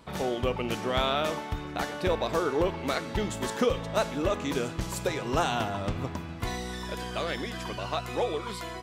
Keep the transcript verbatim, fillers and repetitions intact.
Pulled up in the drive. I could tell by her look my goose was cooked. I'd be lucky to stay alive. That's a dime each for the hot rollers.